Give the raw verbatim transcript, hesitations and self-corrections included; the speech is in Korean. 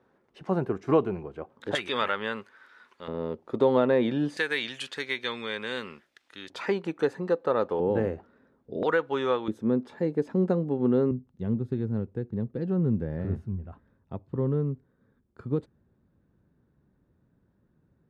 십 퍼센트로 줄어드는 거죠. 쉽게 말하면 어, 그동안에 일 세대 일 주택의 경우에는 그 차익이 꽤 생겼더라도 네. 오래 보유하고 있으면 차익의 상당 부분은 양도세 계산할 때 그냥 빼줬는데 그렇습니다. 앞으로는 그거